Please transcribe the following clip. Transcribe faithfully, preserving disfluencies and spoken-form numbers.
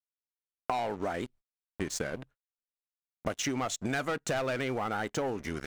"All right," he said. "But you must never tell anyone I told you